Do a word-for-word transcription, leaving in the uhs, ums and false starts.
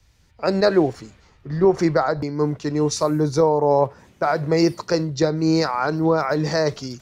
عندنا لوفي، اللوفي بعد ممكن يوصل لزورو بعد ما يتقن جميع أنواع الهاكي.